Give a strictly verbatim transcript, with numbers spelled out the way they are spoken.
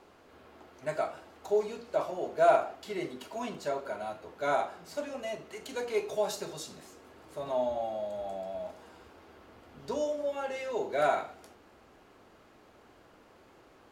なんかこう言った方が綺麗に聞こえんちゃうかなとか、それをねできるだけ壊してほしいんです。そのどう思われようが